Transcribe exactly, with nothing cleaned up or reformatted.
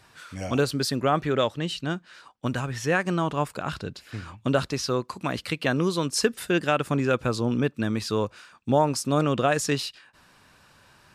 Ja. Und er ist ein bisschen grumpy oder auch nicht, ne? Und da habe ich sehr genau drauf geachtet. Mhm. Und dachte ich so, guck mal, ich kriege ja nur so einen Zipfel gerade von dieser Person mit, nämlich so morgens neun Uhr dreißig